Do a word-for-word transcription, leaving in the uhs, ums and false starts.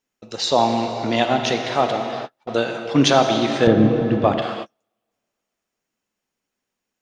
the song Mera Jai Kara for the Punjabi film Dupatta.